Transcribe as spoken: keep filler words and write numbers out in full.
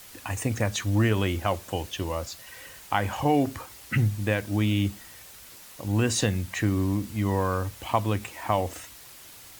I think that's really helpful to us. I hope that we listen to your public health